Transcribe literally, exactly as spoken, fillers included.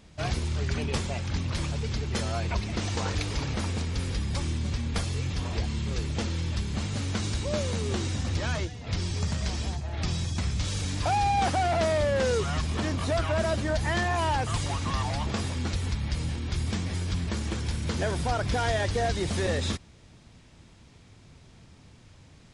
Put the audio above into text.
Right? Or you're going to be okay? I think you're going to be alright. Okay. Yeah, really. Woo! Hey! You didn't jump right off your ass! Never fought a kayak, have you, fish?